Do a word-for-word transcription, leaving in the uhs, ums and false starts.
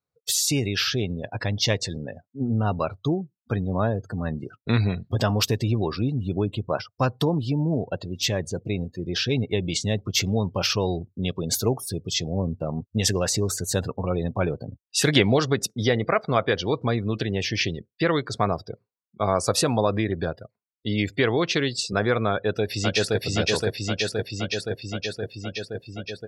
все решения окончательные на борту принимает командир. Угу. Потому что это его жизнь, его экипаж. Потом ему отвечать за принятые решения и объяснять, почему он пошел не по инструкции, почему он там не согласился с Центром управления полетами. Сергей, может быть, я не прав, но опять же, вот мои внутренние ощущения. Первые космонавты, совсем молодые ребята. И в первую очередь, наверное, это физическое, физическое, физическое, физическое, физическое, физическое, физическое.